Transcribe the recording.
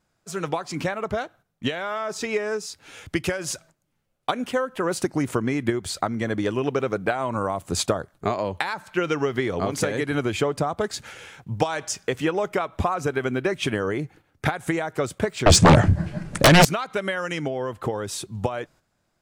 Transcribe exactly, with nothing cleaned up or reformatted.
President of Boxing Canada, Pat? Yes, he is. Because uncharacteristically for me, Dupes, I'm going to be a little bit of a downer off the start. Uh-oh. After the reveal, okay. Once I get into the show topics. But if you look up positive in the dictionary, Pat Fiacco's picture's there. And he's not the mayor anymore, of course, but